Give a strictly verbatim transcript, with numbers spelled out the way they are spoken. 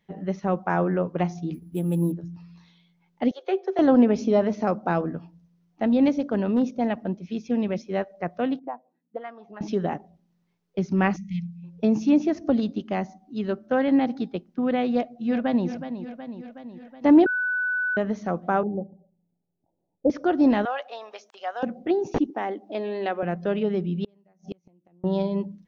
de Sao Paulo, Brasil. Bienvenidos. Arquitecto de la Universidad de Sao Paulo. También es economista en la Pontificia Universidad Católica de la misma ciudad. Es máster en Ciencias Políticas y doctor en Arquitectura y, y Urbanismo. También en la Universidad de Sao Paulo. Es coordinador e investigador principal en el Laboratorio de Viviendas y Asentamientos